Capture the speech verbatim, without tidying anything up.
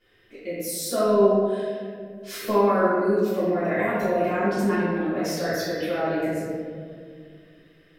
It's so far removed from where they're at, they're like, "I'm just not even gonna, like, start spirituality 'cause"